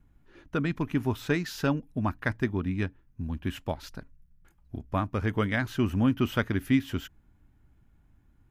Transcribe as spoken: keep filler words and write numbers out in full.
Também porque vocês são uma categoria muito exposta. O Papa reconhece os muitos sacrifícios